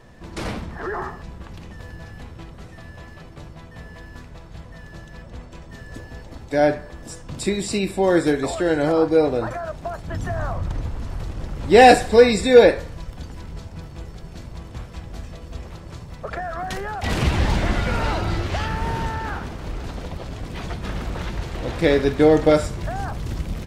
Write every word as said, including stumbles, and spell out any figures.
God, two C fours are destroying a whole building. I gotta bust it down. Yes, please do it. Okay, ready up. Okay, the door bust.